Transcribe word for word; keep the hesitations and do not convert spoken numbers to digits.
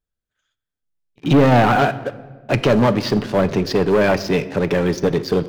Yeah, I, again, might be simplifying things here. The way I see it kind of go is that it's sort of